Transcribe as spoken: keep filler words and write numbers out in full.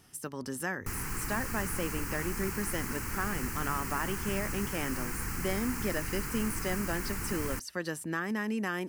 Desserts. Start by saving thirty-three percent with Prime on all body care and candles. Then get a fifteen stem bunch of tulips for just nine ninety-nine